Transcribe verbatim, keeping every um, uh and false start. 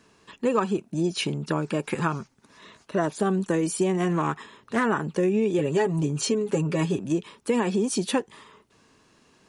呢個協議存在嘅缺陷。克納森對 C N N 話，加蘭對於二零一五年簽訂嘅協議正係顯示出